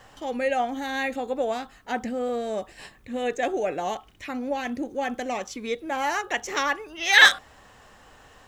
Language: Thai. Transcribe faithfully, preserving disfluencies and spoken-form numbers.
เขาไม่ร้องไห้เขาก็บอกว่าอ่ะเธอเธอจะหัวเราะทั้งวันทุกวันตลอดชีวิตนะกับฉันเงี้ย